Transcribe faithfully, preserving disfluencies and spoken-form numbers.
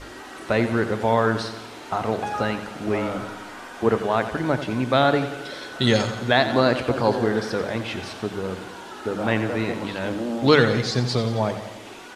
favorite of ours, I don't think we would have liked pretty much anybody. Yeah. That much because we're just so anxious for the the main event, you know. Literally, since I'm like